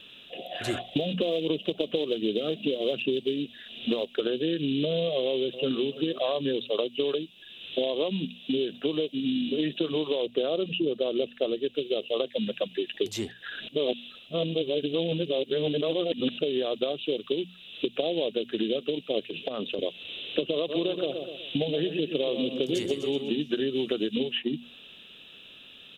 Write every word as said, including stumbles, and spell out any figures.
مونږ ته ورته پته لګی دا چې هغه شی دی نو کله دې نه هغه ویسټرن روډ کې عام یو سړک جوړي او هغه د ټول ایسټرن روډ او تیارم شي دا لس کاله کې ته دا سړک هم کمپلیټ کړي جی نو هم د غوښتنې دا د نوو د څه یاداش ورکو چې تا واده کړی دا ټول پاکستان سره ته هغه پوره کا مونږ هیڅ اعتراض نه کوي بل روډ دې درې روډ دې نو شي